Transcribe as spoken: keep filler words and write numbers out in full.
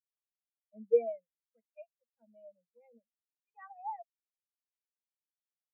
And then for Kate to come in and Brandon, she got her hair.